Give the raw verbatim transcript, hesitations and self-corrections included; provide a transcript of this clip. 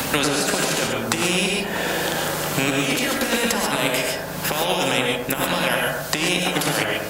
was a twist of D major pentatonic, followed by not minor, D, I'm sorry,